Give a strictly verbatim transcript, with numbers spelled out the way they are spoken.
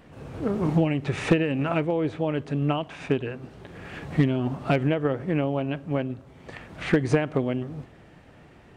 wanting to fit in. I've always wanted to not fit in. You know, I've never, you know, when, when, for example, when